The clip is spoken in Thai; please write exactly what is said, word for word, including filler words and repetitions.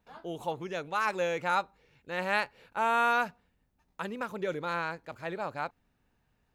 โอ้ขอบคุณอย่างมากเลยครับนะฮะอ่าอันนี้มาคนเดียวหรือมากับใครหรือเปล่าครับ